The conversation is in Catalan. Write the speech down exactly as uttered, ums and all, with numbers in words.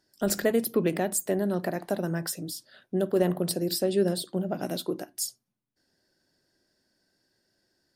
Els crèdits publicats tenen el caràcter de màxims, no podent concedir-se ajudes una vegada esgotats.